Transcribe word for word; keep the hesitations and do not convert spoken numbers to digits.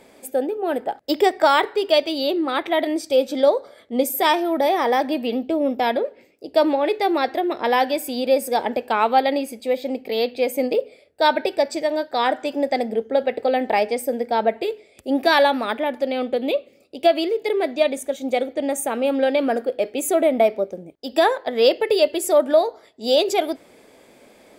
మౌనిత. ఇక కార్తీక్ అయితే ఏం మాట్లాడని స్టేజ్లో నిస్సహాయుడై అలాగే వింటూ ఉంటాడు. ఇక మౌనిత మాత్రం అలాగే సీరియస్గా అంటే కావాలని ఈ సిచ్యువేషన్ని క్రియేట్ చేసింది కాబట్టి ఖచ్చితంగా కార్తీక్ని తన గ్రిప్లో పెట్టుకోవాలని ట్రై చేస్తుంది కాబట్టి ఇంకా అలా మాట్లాడుతూనే ఉంటుంది. ఇక వీళ్ళిద్దరి మధ్య డిస్కషన్ జరుగుతున్న సమయంలోనే మనకు ఎపిసోడ్ ఎండ్ అయిపోతుంది. ఇక రేపటి ఎపిసోడ్లో ఏం జరుగుతుంది